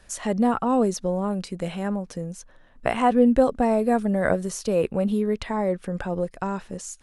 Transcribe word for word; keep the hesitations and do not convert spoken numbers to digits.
had not always belonged to the Hamiltons, but had been built by a governor of the state when he retired from public office.